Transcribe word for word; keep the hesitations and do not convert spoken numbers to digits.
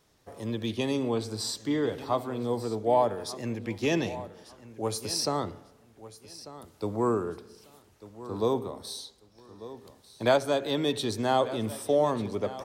In the beginning was the Spirit hovering over the waters. In the beginning was the Son, the Word, the Logos. And as that image is now informed with a